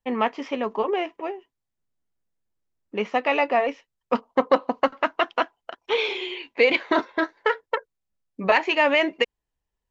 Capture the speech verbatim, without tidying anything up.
El macho se lo come después, le saca la cabeza. Pero básicamente